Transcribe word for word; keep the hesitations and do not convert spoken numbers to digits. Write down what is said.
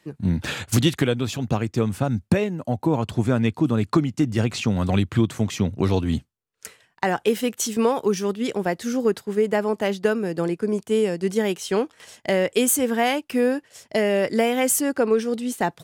Mmh. Vous dites que la notion de parité homme-femme peine encore à trouver un écho dans les comités de direction, hein, dans les plus hautes fonctions aujourd'hui. Alors effectivement, aujourd'hui, on va toujours retrouver davantage d'hommes dans les comités de direction. Euh, et c'est vrai que euh, la R S E, comme aujourd'hui, ça